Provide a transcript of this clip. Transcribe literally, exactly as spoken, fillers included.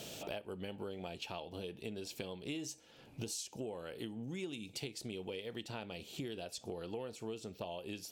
at remembering my childhood in this film is the score. It really takes me away every time I hear that score. Lawrence Rosenthal is